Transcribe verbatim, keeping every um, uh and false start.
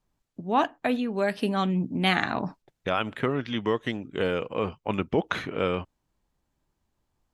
what are you working on now? Yeah, I'm currently working uh, uh, on a book uh,